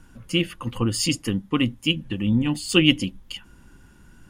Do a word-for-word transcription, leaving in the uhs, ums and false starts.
actif contre le système politique de l'Union soviétique.